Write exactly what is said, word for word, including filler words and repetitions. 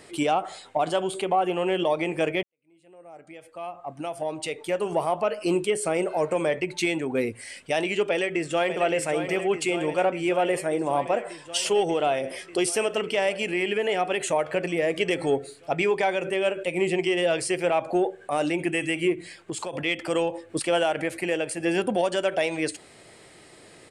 किया और जब उसके बाद इन्होंने लॉगिन करके टेक्नीशियन और आरपीएफ का अपना फॉर्म चेक किया तो वहाँ पर इनके साइन ऑटोमेटिक चेंज हो गए, यानी कि जो पहले डिसजॉइंट वाले साइन थे वो चेंज होकर अब ये वाले साइन वहाँ पर शो हो रहा है। तो इससे मतलब क्या है कि रेलवे ने यहाँ पर एक शॉर्टकट लिया है कि देखो अभी वो क्या करते हैं, अगर टेक्नीशियन के अलग से फिर आपको लिंक दे देगी उसको अपडेट करो, उसके बाद आरपीएफ के लिए अलग से दे दे तो बहुत ज़्यादा टाइम वेस्ट